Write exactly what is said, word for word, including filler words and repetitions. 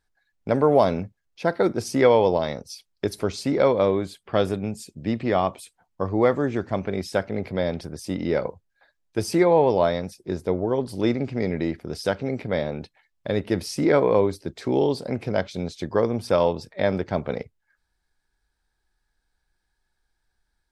Number one, check out the C O O Alliance. It's for C O Os, presidents, V P Ops, or whoever is your company's second in command to the C E O. The C O O Alliance is the world's leading community for the second in command, and it gives C O Os the tools and connections to grow themselves and the company.